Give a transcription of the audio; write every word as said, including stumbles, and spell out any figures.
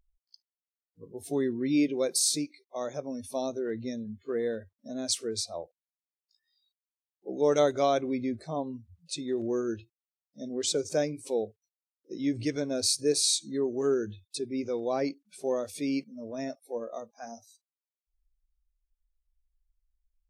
But before we read, let's seek our Heavenly Father again in prayer and ask for His help. Lord our God, we do come to your word, and we're so thankful that you've given us this, your word, to be the light for our feet and the lamp for our path.